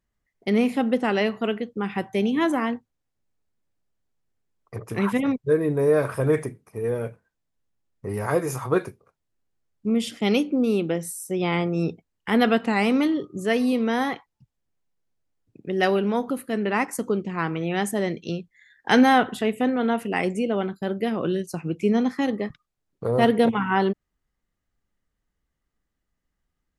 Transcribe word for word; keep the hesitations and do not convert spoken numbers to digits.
ان هي خبت عليا وخرجت مع حد تاني هزعل. انت يعني فاهم؟ محسساني ان هي خانتك. هي هي عادي صاحبتك. مش خانتني، بس يعني انا بتعامل زي ما لو الموقف كان بالعكس كنت هعمل. يعني مثلا ايه، انا شايفه ان انا في العادي لو انا خارجه هقول لصاحبتي ان انا خارجه اه. خارجه مع